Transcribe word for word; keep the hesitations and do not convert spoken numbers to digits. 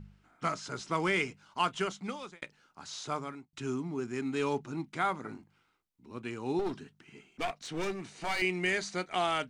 This is the way. I just knows it. A southern tomb within the open cavern. Bloody old it be. That's one fine mess that I